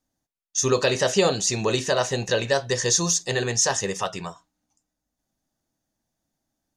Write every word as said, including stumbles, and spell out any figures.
Su localización simboliza la centralidad de Jesús en el mensaje de Fátima.